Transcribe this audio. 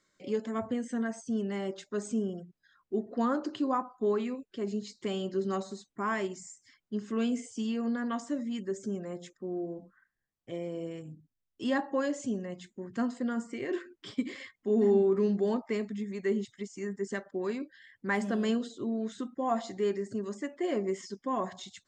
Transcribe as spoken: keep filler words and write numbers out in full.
E eu tava pensando assim, né? Tipo assim, o quanto que o apoio que a gente tem dos nossos pais influenciam na nossa vida, assim, né? Tipo, e apoio assim, né? Tipo, tanto financeiro, que por um bom tempo de vida a gente precisa desse apoio, mas também o, Sim. o suporte deles, assim, você teve esse suporte?